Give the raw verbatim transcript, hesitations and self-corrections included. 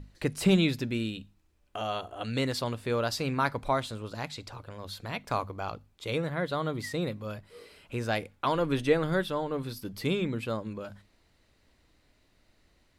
continues to be uh, a menace on the field. I seen Michael Parsons was actually talking a little smack talk about Jalen Hurts. I don't know if you've seen it, but he's like, I don't know if it's Jalen Hurts. I don't know if it's the team or something, but